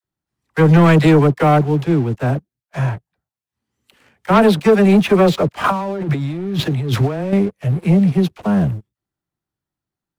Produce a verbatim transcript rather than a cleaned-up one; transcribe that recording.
We have no idea what God will do with that act. God has given each of us a power to be used in his way and in his plan.